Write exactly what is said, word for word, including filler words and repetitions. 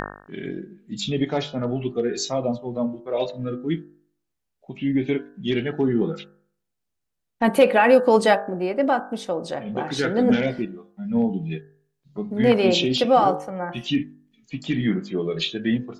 Ee, içine birkaç tane buldukları, sağdan soldan buldukları altınları koyup kutuyu götürüp yerine koyuyorlar. Ha, tekrar yok olacak mı diye de bakmış Yani olacaklar bakacaklar, şimdi. merak ediyor. Ha, ne oldu diye. Bak, büyük Nereye bir şey gitti bu altınlar? fikir fikir yürütüyorlar işte, beyin fırtınası